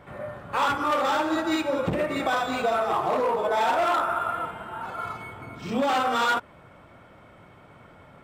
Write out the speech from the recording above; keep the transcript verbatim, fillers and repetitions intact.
आफ्नो राजनीतिको खेतीपाती गर्न हलो बनाएर युवामा